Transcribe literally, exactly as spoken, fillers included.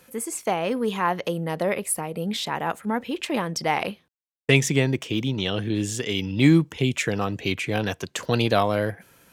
This is Faye. We have another exciting shout out from our Patreon today. Thanks again to Katie Neal, who's a new patron on Patreon at the twenty dollars